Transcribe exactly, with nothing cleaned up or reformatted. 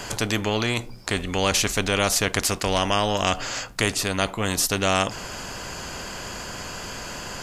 Vtedy boli, keď bola ešte federácia, keď sa to lámalo a keď nakoniec teda